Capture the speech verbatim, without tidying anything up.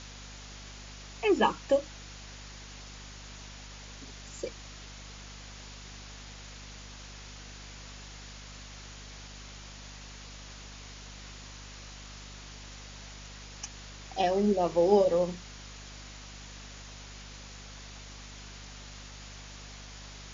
Esatto. Sì. È un lavoro.